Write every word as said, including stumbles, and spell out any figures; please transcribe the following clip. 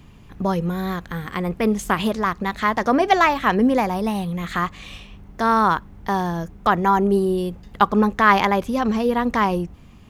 บ่อยมากอ่าอันนั้นเป็นสาเหตุหลักนะคะแต่ก็ไม่เป็นไรค่ะไม่มีอะไรร้ายแรงนะคะก็เอ่อก่อนนอนมีออกกำลังกายอะไรที่ทำให้ร่างกาย